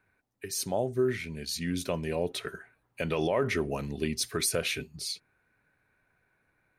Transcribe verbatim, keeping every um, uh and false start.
A small version is used on the altar, and a larger one leads processions.